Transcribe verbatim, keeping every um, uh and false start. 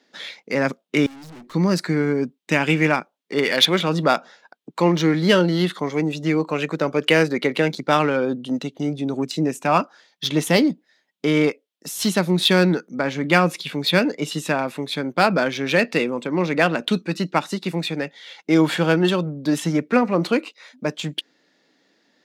Et à la f et ils me disent: «Mais comment est-ce que tu es arrivé là?» et à chaque fois je leur dis: «Bah, quand je lis un livre, quand je vois une vidéo, quand j'écoute un podcast de quelqu'un qui parle, heu, d'une technique, d'une routine et cetera, je l'essaye et si ça fonctionne, bah, je garde ce qui fonctionne et si ça fonctionne pas, bah, je jette et éventuellement je garde la toute petite partie qui fonctionnait» et au fur et à mesure d'essayer plein, plein de trucs, bah, tu